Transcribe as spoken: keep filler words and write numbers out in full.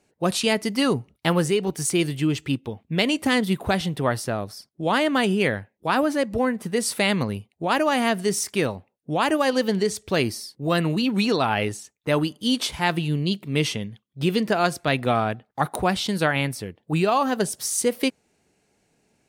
what she had to do, and was able to save the Jewish people. Many times we question to ourselves, why am I here? Why was I born into this family? Why do I have this skill? Why do I live in this place? When we realize that we each have a unique mission given to us by God, our questions are answered. We all have a specific